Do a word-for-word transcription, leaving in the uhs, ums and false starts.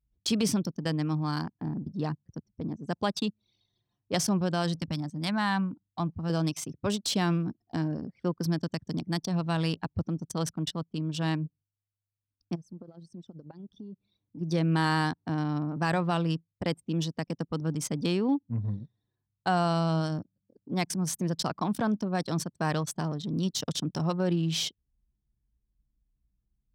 či by som to teda nemohla byť ja, kto tie peniaze zaplatí. Ja som povedala, že tie peniaze nemám, on povedal, nech si ich požičiam, chvíľku sme to takto nejak naťahovali a potom to celé skončilo tým, že ja som povedala, že som išla do banky, kde ma varovali pred tým, že takéto podvody sa dejú. Mm-hmm. Uh, nejak som sa s tým začala konfrontovať, on sa tváril stále, že nič, o čom to hovoríš.